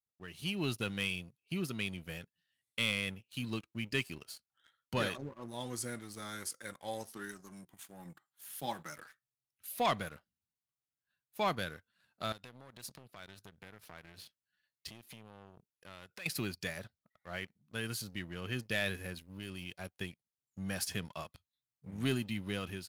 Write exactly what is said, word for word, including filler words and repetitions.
where he was the main he was the main event, and he looked ridiculous. But yeah, along with Xander Zayas, and all three of them performed far better, far better, far better. Uh, they're more disciplined fighters. They're better fighters. Teofimo, uh, thanks to his dad, right? Let's just be real. His dad has really, I think, messed him up. Really derailed his